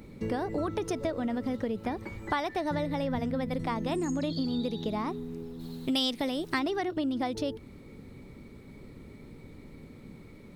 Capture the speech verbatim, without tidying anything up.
ஊட்டச்சத்து உணவுகள் குறித்த பல தகவல்களை வழங்குவதற்காக நம்முடன் இணைந்திருக்கிறார். நேயர்களே, அனைவரும் இந்நிகழ்ச்சியை